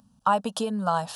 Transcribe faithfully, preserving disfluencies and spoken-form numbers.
I begin life